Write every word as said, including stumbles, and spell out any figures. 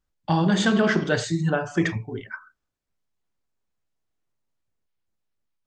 哦，那香蕉是不是在新西兰非常贵呀？